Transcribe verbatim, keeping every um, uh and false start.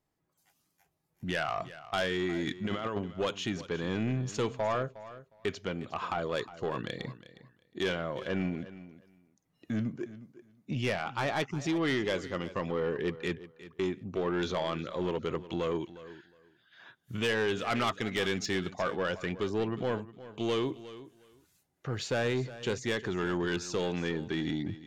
Yeah, yeah, I no matter what she's been in so far, it's been a highlight for me. You know, and yeah, I, I can see where you guys are coming from, where it, it it borders on a little bit of bloat. There's, I'm not going to get into the part where I think was a little bit more bloat per se just yet, because we're we're still in the the